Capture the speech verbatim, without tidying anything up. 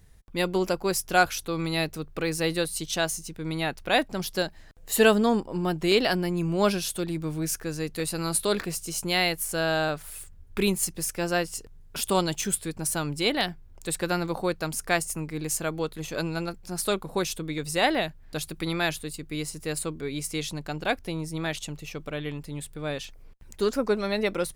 У меня был такой страх, что у меня это вот произойдет сейчас, и типа меня отправят, потому что все равно модель, она не может что-либо высказать, то есть она настолько стесняется, в принципе, сказать, что она чувствует на самом деле. То есть, когда она выходит там с кастинга или с работы, или еще, она настолько хочет, чтобы ее взяли, потому что ты понимаешь, что, типа, если ты особо, если едешь на контракт, ты не занимаешься чем-то еще параллельно, ты не успеваешь. Тут в какой-то момент я просто